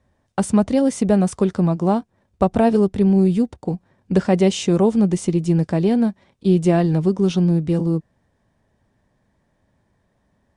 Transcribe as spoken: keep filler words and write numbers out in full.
Осмотрела себя насколько могла, поправила прямую юбку, доходящую ровно до середины колена и идеально выглаженную белую.